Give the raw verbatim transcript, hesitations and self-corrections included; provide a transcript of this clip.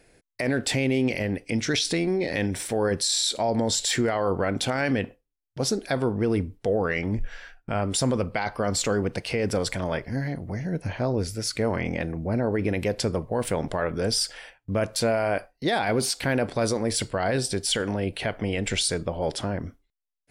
entertaining and interesting. And for its almost two hour runtime, it wasn't ever really boring. Um, some of the background story with the kids, I was kind of like, all right, where the hell is this going? And when are we going to get to the war film part of this? But uh, yeah, I was kind of pleasantly surprised. It certainly kept me interested the whole time.